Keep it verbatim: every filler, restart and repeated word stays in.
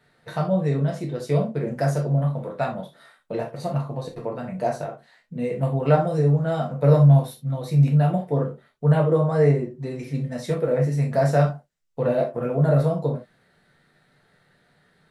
Quejamos de una situación, pero en casa cómo nos comportamos, o las personas cómo se comportan en casa. Eh, nos burlamos de una, perdón, nos, nos indignamos por una broma de, de discriminación, pero a veces en casa, por, a- por alguna razón,